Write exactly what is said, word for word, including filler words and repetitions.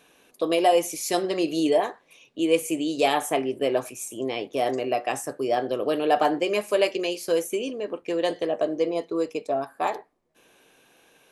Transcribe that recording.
tomé la decisión de mi vida y decidí ya salir de la oficina y quedarme en la casa cuidándolo. Bueno, la pandemia fue la que me hizo decidirme porque durante la pandemia tuve que trabajar